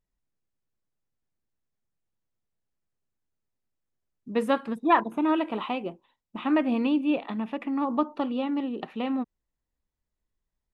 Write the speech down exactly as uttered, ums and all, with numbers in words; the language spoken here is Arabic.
بالظبط. بس لا، بس انا هقول لك على حاجه. محمد هنيدي انا فاكر ان هو بطل يعمل افلام